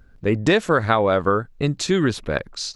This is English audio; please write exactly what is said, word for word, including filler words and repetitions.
They differ, however, in two respects.